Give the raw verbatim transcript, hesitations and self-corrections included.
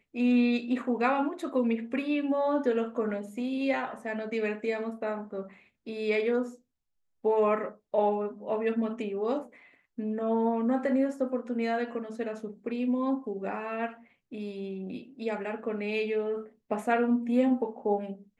Y y jugaba mucho con mis primos, yo los conocía, o sea, nos divertíamos tanto. Y ellos, por ob obvios motivos, no no han tenido esta oportunidad de conocer a sus primos, jugar y y hablar con ellos, pasar un tiempo con